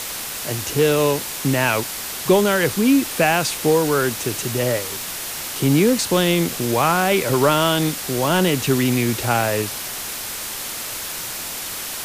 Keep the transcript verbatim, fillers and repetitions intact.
until now. Golnar, if we fast forward to today, can you explain why Iran wanted to renew ties